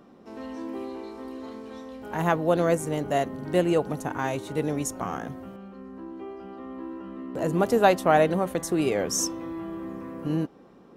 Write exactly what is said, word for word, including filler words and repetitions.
I have one resident that barely opened her eyes. She didn't respond. As much as I tried, I knew her for two years.